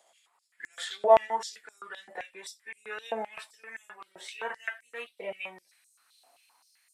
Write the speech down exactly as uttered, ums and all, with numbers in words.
La seva música durant aquest període mostra una evolució ràpida i tremenda.